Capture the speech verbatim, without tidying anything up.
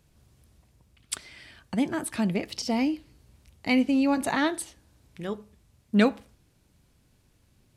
I think that's kind of it for today. Anything you want to add? Nope. Nope.